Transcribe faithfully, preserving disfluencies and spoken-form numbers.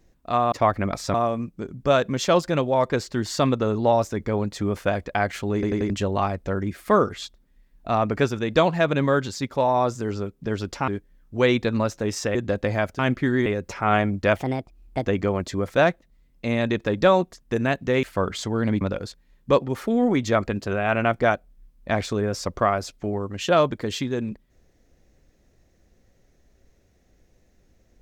uh, talking about some. Um, but Michelle's going to walk us through some of the laws that go into effect actually in July thirty-first. Uh, because if they don't have an emergency clause, there's a there's a time to wait unless they say that they have time period, a time definite that they go into effect. And if they don't, then that day first. So we're going to be one of those. But before we jump into that, and I've got actually a surprise for Michelle because she didn't